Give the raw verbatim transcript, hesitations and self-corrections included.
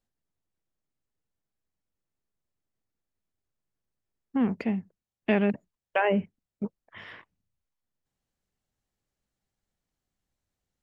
Ah, okay. R S drei.